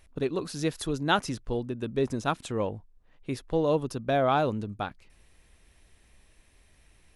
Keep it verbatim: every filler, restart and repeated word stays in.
but it looks as if 'twas Natty's pull did the business after all. He's pulled over to Bear Island and back.